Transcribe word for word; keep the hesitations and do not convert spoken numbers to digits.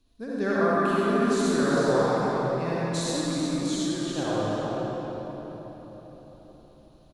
Then there are curious sparrows and squeaky challenge.